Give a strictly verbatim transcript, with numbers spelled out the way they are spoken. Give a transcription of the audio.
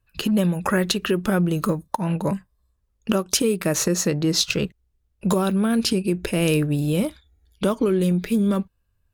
ki Democratic Republic of Congo dok tye i Kasese District. Got man tye ki pe i wiye dok lulim piny ma